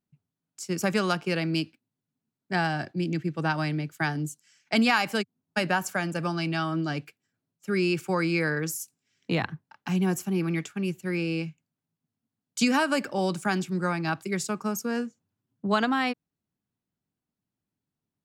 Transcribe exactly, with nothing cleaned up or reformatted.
to, so I feel lucky that I make, uh, meet new people that way and make friends. And yeah, I feel like my best friends I've only known like three, four years. Yeah. I know it's funny when you're twenty-three. Do you have like old friends from growing up that you're still close with? One of my